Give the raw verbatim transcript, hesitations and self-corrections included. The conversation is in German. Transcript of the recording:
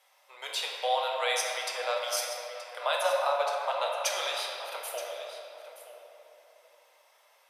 Ein München born and raised Retailer wie Sie. Gemeinsam arbeitet man natürlich auf dem Vogel.